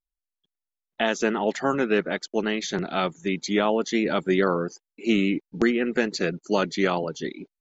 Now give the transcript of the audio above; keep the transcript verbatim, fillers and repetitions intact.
As an alternative explanation of the geology of the Earth, he reinvented flood geology.